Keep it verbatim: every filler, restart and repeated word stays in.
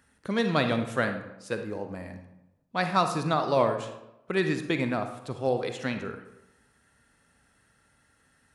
"Come in, my young friend," said the old man. "My house is not large, but it is big enough to hold a stranger."